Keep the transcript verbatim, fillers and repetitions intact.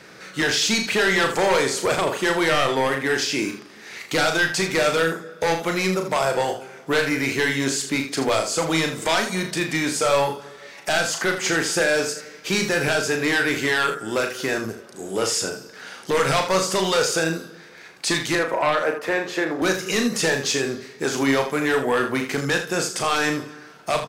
Your sheep hear your voice. Well, here we are, Lord, your sheep, gathered together, opening the Bible, ready to hear you speak to us. So we invite you to do so. As Scripture says, he that has an ear to hear, let him listen. Lord, help us to listen, to give our attention with intention as we open your word. We commit this time of